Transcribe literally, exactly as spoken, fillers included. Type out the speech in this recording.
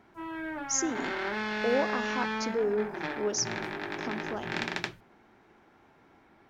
See, all I had to do was complain.